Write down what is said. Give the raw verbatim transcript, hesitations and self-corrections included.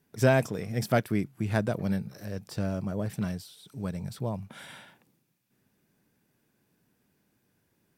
Exactly. In fact, we, we had that one in, at uh, my wife and I's wedding as well.